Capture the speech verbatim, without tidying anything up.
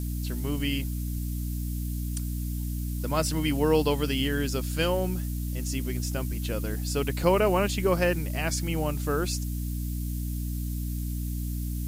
It's her movie, the monster movie world over the years of film, and see if we can stump each other. So Dakota, why don't you go ahead and ask me one first?